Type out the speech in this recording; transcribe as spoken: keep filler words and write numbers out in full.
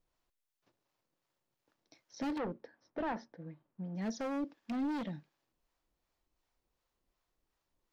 Салют, здравствуй, меня зовут Наира.